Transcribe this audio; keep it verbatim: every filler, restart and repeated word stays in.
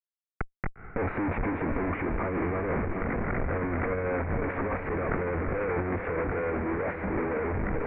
There seems to be some bullshit painting on it, and uh, it's rusted up there, the bearings, so the rust and the